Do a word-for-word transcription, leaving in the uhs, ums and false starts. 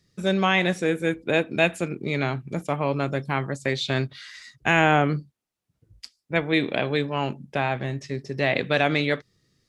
and minuses. It, that that's a you know that's a whole nother conversation um, that we uh, we won't dive into today. But I mean, your